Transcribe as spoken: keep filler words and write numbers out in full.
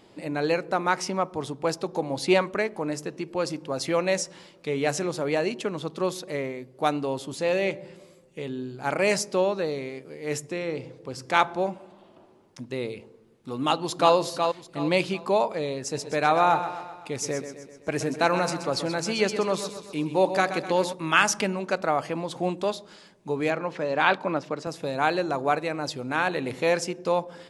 En alerta máxima, por supuesto, como siempre, con este tipo de situaciones que ya se los había dicho. Nosotros eh, cuando sucede el arresto de este pues capo de los más buscados, buscados, buscados en México, eh, se esperaba que se presentara una situación así, y esto nos invoca que todos más que nunca trabajemos juntos, gobierno federal con las fuerzas federales, la Guardia Nacional, el Ejército,